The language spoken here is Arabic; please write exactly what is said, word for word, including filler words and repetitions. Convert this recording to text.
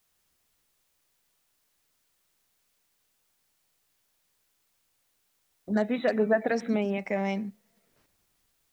ما فيش اجازات رسمية كمان.